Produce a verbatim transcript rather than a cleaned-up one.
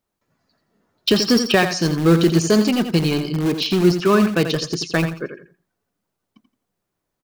Justice Jackson wrote a dissenting opinion in which he was joined by Justice Frankfurter.